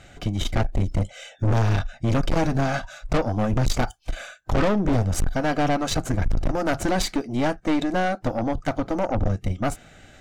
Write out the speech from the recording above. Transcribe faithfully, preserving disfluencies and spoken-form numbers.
気に光っていて、うわぁ、色気あるなぁ、と思いました。コロンビアの魚柄のシャツがとても夏らしく似合っているなぁと思ったことも覚えています。